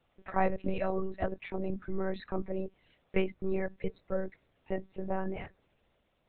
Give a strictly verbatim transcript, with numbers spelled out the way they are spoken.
a privately owned electronic commerce company based near Pittsburgh, Pennsylvania.